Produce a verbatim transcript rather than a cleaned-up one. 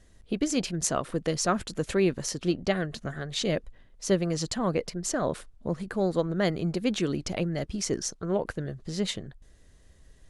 He busied himself with this after the three of us had leaped down to the Han ship, serving as a target himself, while he called on the men individually to aim their pieces and lock them in position.